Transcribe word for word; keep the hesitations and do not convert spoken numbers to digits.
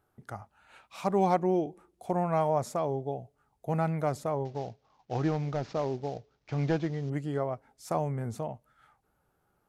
그러니까 하루하루 코로나와 싸우고 고난과 싸우고 어려움과 싸우고 경제적인 위기와 싸우면서